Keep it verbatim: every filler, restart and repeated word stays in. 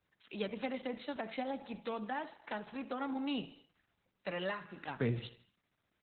Γιατί φέρεστε έτσι στο ταξί, αλλά κοιτώντας καρφί τώρα μουνί. Τρελάθηκα. Πες.